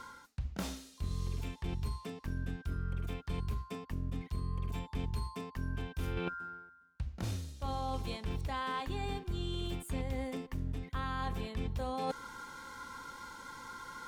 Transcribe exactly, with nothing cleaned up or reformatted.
Powiem w tajemnicy, a wiem to.